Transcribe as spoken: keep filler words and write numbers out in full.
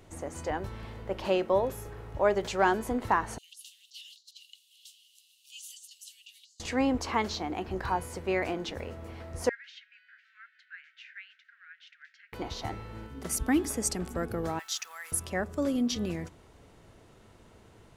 system, the cables, or the drums and fasteners. These systems are under extreme tension and can cause severe injury. Service should be performed by a trained garage door technician. The spring system for a garage door is carefully engineered